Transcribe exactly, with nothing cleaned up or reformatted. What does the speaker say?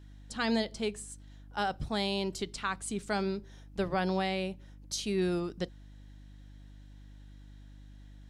time that it takes a plane to taxi from the runway to the